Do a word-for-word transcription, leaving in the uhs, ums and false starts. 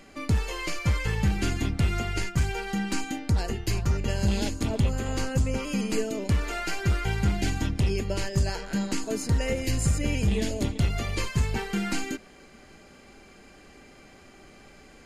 qalbiguna qamaamiyo iimaan la'aan qoslaysiiyo